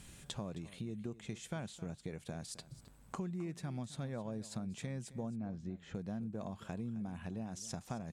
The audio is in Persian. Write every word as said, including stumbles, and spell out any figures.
تاریخی دو کشور صورت گرفته است. کلیه تماس‌های آقای سانچز با نزدیک شدن به آخرین مرحله از سفرش